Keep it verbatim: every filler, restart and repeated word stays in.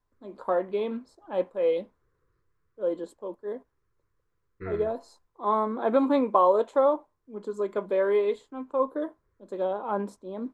like card games. I play really just poker, mm. I guess. Um, I've been playing Balatro, which is like a variation of poker. It's like a, on Steam.